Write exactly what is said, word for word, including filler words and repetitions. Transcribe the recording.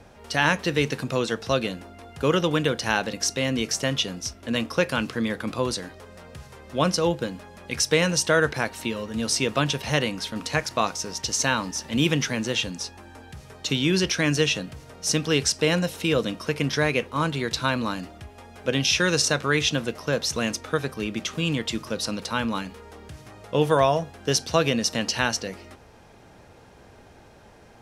To activate the Composer plugin, go to the Window tab and expand the extensions, and then click on Premiere Composer. Once open, expand the Starter Pack field and you'll see a bunch of headings from text boxes to sounds and even transitions. To use a transition, simply expand the field and click and drag it onto your timeline, but ensure the separation of the clips lands perfectly between your two clips on the timeline. Overall, this plugin is fantastic.